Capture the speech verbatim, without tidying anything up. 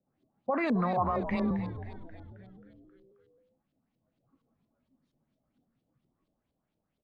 What do you know about him?